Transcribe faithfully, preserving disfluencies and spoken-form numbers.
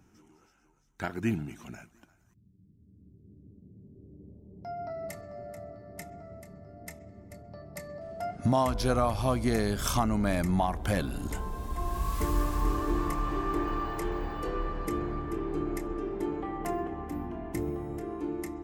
تقدیم می کند. ماجراهای خانم مارپل.